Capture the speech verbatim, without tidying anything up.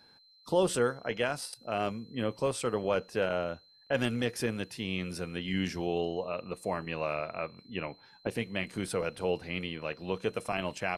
closer, I guess, um, you know, closer to what, uh, and then mix in the teens and the usual, uh, the formula of, you know, I think Mancuso had told Haney, like, look at the final chapter.